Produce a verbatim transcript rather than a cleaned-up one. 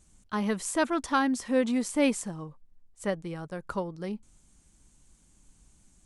"I have several times heard you say so," said the other coldly.